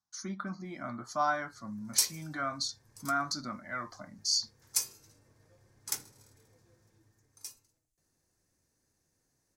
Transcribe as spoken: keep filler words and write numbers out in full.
frequently under fire from machine guns mounted on airplanes.